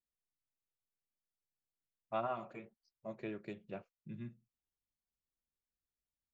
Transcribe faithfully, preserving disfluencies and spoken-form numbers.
Ah, ok. Ok, ok, ya. Ujú.